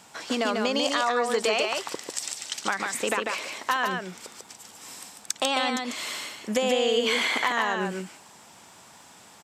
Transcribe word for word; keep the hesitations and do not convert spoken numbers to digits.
you know, you know many, many hours, hours a day. A day. Mark, Mark, stay back. back. Um, um, and, and they, um, um